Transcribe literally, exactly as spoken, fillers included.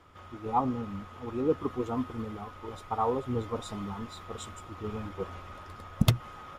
Idealment, hauria de proposar en primer lloc les paraules més versemblants per substituir l'incorrecte.